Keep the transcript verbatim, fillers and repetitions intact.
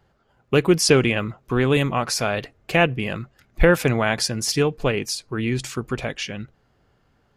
Liquid sodium, beryllium oxide, cadmium, paraffin wax and steel plates were used for protection.